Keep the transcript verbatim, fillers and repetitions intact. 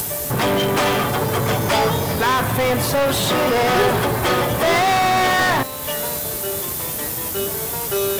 Life ain't so shitty. Yeah.